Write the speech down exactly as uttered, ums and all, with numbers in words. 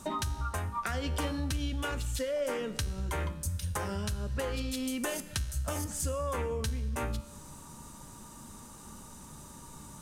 I can be myself again. Ah, baby, I'm sorry.